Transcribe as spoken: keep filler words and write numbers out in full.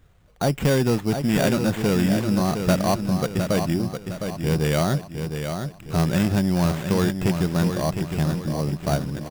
I carry those with I me. I don't necessarily use them not that often, but if I do, there they are. There they are. Um, anytime you want to store, take your lens off your camera for more than five minutes.